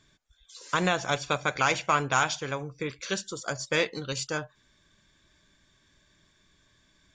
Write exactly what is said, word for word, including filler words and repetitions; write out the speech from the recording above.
Anders als bei vergleichbaren Darstellungen fehlt Christus als Weltenrichter.